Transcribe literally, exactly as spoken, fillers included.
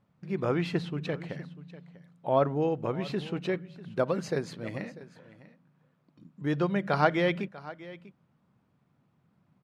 कि भविष्य सूचक है, और वो भविष्य सूचक डबल सेंस में है। वेदों में कहा गया है कि कहा गया है कि